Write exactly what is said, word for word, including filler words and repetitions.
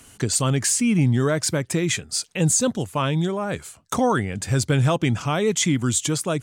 Focus on exceeding your expectations and simplifying your life. Corient has been helping high achievers just like